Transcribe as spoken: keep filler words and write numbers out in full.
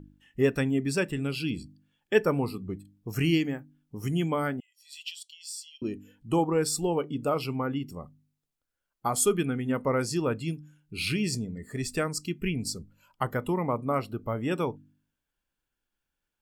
И это не обязательно жизнь. Это может быть время, внимание, физические силы, доброе слово и даже молитва. Особенно меня поразил один жизненный христианский принцип, о котором однажды поведал